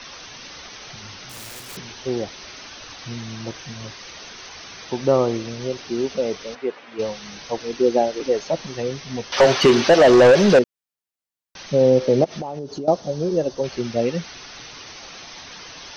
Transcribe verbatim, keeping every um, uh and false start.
Thưa một cuộc đời nghiên cứu về tiếng Việt nhiều, ông ấy đưa ra cái đề xuất như thế, một công trình rất là lớn để phải mất bao nhiêu trí óc, anh nghĩ là công trình đấy đấy.